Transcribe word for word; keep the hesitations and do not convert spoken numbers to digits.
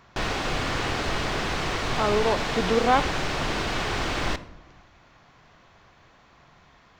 Алло, ты дурак?